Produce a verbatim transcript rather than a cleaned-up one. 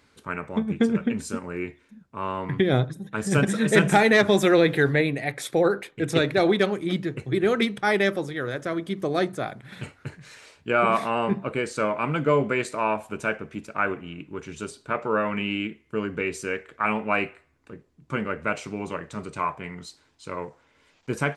pineapple on pizza instantly. Um, yeah, I sense, I sense and pineapples are like your main export. It's like, no, we don't eat we don't eat pineapples here. That's how we keep the lights on. Yeah. Um, okay. So I'm gonna go based off the type of pizza I would eat, which is just pepperoni, really basic. I don't like like putting like vegetables or like tons of toppings. So the type